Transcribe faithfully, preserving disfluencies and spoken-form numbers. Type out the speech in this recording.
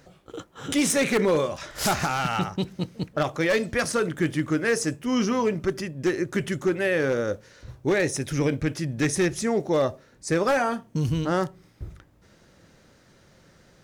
Qui c'est qui est mort? Alors, quand il y a une personne que tu connais, c'est toujours une petite... Dé- que tu connais... Euh... Ouais, c'est toujours une petite déception, quoi. C'est vrai, hein, mm-hmm. hein